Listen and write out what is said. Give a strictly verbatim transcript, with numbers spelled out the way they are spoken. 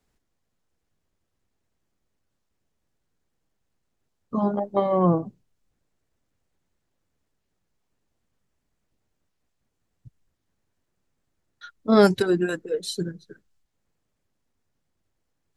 哦，嗯，对对对，是的，是的。